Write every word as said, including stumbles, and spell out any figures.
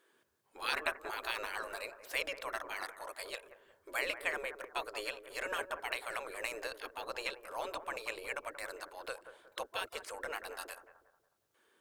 Wardak மாகாண ஆளுநரின் செய்தி தொடர்பாளர் கூறுகையில், வெள்ளிக்கிழமை பிற்பகுதியில் இருநாட்டு படைகளும் இணைந்து அப்பகுதியில் ரோந்து பணியில் ஈடுபட்டிருந்த போது துப்பாக்கிச் சூடு நடந்தது.